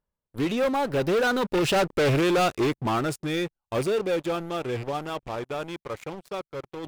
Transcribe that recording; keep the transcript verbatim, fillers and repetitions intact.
વિડીયોમાં ગધેડાનો પોશાક પહેરેલા એક માણસને અઝરબૈજાનમાં રહેવાના ફાયદાની પ્રશંસા કરતો